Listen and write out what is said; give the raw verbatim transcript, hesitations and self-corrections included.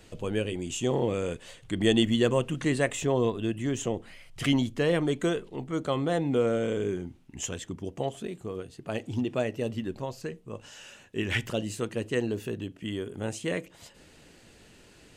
La première émission, euh, que bien évidemment toutes les actions de Dieu sont trinitaires, mais qu'on peut quand même, euh, ne serait-ce que pour penser, quoi. C'est pas, il n'est pas interdit de penser, bon. Et la tradition chrétienne le fait depuis vingt siècles.